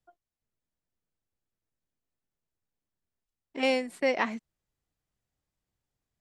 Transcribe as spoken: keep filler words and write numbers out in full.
En se- ay,